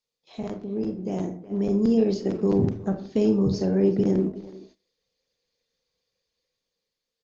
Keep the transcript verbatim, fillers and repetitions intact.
had read that many years ago a famous Arabian